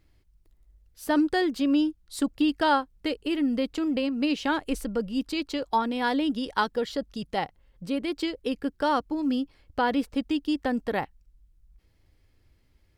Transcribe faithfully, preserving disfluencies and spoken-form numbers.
समतल जिमीं, सुक्की घाऽ ते हिरन दे झुंडें म्हेशां इस बगीचे च औने आह्‌लें गी आकर्शत कीता ऐ, जेह्‌दे च इक घाऽ भूमि पारिस्थितिकी तंत्र ऐ।